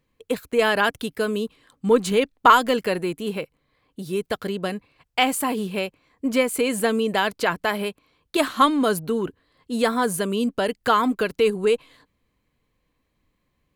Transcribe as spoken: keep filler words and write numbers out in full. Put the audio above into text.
اختیارات کی کمی مجھے پاگل کر دیتی ہے۔ یہ تقریباً ایسا ہی ہے جیسے زمیندار چاہتا ہے کہ ہم مزدور یہاں زمین پر کام کرتے ہوئے